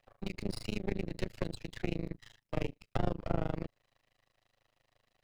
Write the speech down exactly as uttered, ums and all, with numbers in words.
You can see really the difference between like um, um